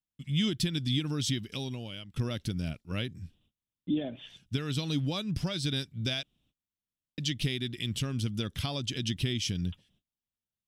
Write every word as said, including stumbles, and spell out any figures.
you attended the University of Illinois. I'm correct in that, right? Yes. There is only one president that educated in terms of their college education